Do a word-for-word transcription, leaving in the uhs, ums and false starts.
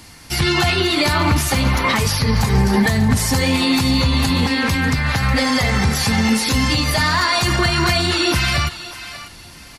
是为了谁还是不能睡，冷冷清清的在回味。